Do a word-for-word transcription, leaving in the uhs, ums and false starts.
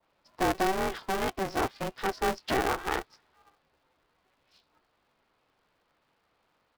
دادن خون اضافی پس از جراحت